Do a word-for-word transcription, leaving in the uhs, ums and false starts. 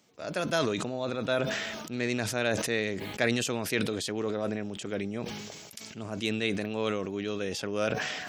ha tratado y cómo va a tratar Medina Zahara este cariñoso concierto, que seguro que va a tener mucho cariño. Nos atiende y tengo el orgullo de saludar